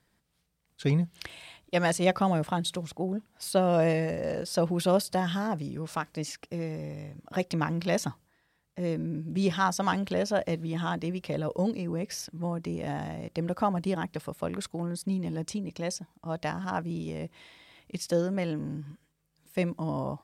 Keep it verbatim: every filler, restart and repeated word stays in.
Trine? Jamen altså, jeg kommer jo fra en stor skole, så, øh, så hos os, der har vi jo faktisk øh, rigtig mange klasser. Øh, vi har så mange klasser, at vi har det, vi kalder Ung E U X, hvor det er dem, der kommer direkte fra folkeskolens niende eller tiende klasse. Og der har vi øh, et sted mellem fem og